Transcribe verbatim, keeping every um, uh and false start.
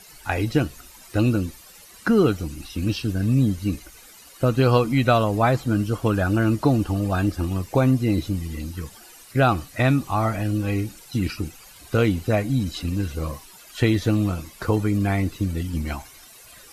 癌症等等各种形式的逆境。到最后遇到了 Weissman 之后，两个人共同完成了关键性的研究，让 mRNA 技术得以在疫情的时候催生了 COVID 十九 的疫苗。